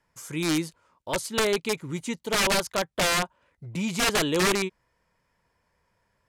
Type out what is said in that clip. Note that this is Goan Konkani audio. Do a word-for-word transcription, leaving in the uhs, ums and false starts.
फ्रीज असले एक एक विचित्र आवाज काडटा, डी. जे. जाल्लेवरी!